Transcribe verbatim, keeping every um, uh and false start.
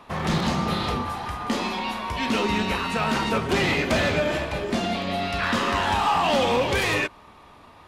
You know you got to have to be, baby.